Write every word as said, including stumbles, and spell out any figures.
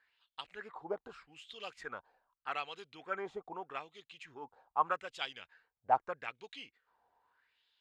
আপনাকে খুব একটা সুস্থ লাগছে না। আর আমাদের দোকানে এসে কোনো গ্রাহকের কিছু হোক আমরা তা চাই না। ডাক্তার ডাকবো কি?